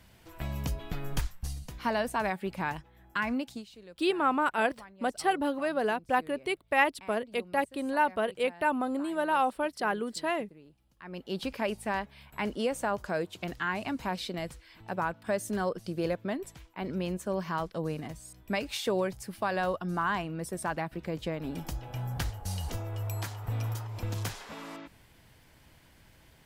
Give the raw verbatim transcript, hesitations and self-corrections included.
Hello, South Africa. I'm Nikisha. की मामा अर्थ मच्छर भगबै वाला प्राकृतिक पैच पर एकटा किनला पर एकटा मंगनी वाला ऑफर चालू छै? I'm an educator and E S L coach, and I am passionate about personal development and mental health awareness. Make sure to follow my Missus South Africa journey.